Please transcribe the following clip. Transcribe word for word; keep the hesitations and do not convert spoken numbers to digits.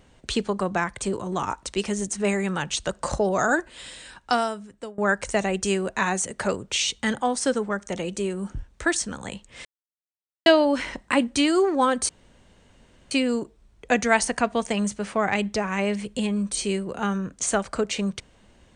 people go back to a lot because it's very much the core of the work that I do as a coach and also the work that I do personally. So I do want to address a couple things before I dive into um, self-coaching